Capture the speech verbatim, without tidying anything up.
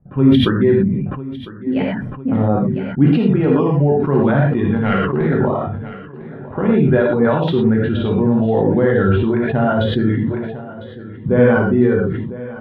Please forgive me. Please forgive yeah. me. Um, yeah. We can be a little more proactive in our prayer life. Praying that way also makes us a little more aware, so it ties to that idea of